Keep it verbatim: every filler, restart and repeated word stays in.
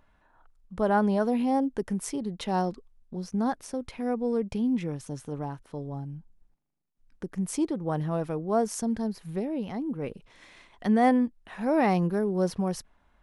But on the other hand, the conceited child was not so terrible or dangerous as the wrathful one. The conceited one, however, was sometimes very angry, and then her anger was more